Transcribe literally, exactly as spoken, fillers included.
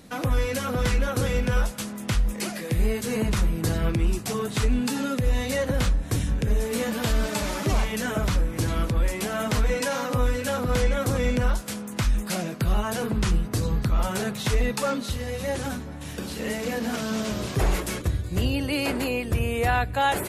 నీలి నీలి ఆకాశ